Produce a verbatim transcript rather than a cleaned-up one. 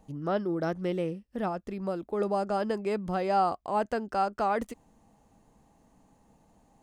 cinema ನೋಡಾದ್ಮೇಲೆ ರಾತ್ರಿ ಮಲ್ಕೊಳುವಾಗ ನಂಗೆ ಭಯ, ಆತಂಕ ಕಾಡ್ತಿ